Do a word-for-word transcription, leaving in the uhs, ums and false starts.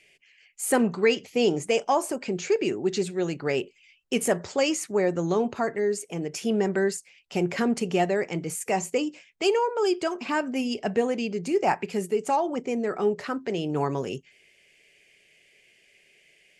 some great things. They also contribute, which is really great. It's a place where the loan partners and the team members can come together and discuss. They, they normally don't have the ability to do that because it's all within their own company normally.